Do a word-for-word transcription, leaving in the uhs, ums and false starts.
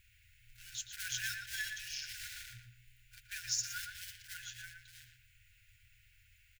Os projetos de junho, a pensar no projeto